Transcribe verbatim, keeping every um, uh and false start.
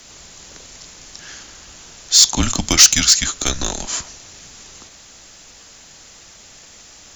сколько башкирских каналов